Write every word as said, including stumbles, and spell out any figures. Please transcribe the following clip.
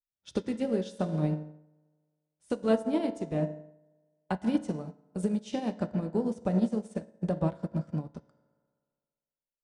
Что ты делаешь со мной? Соблазняю тебя, ответила, замечая, как мой голос понизился до бархатных ноток.